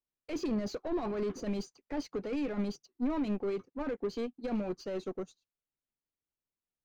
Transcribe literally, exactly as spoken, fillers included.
Esines omavolitsemist, käskude eiramist, joominguid, vargusi ja muud seesugust.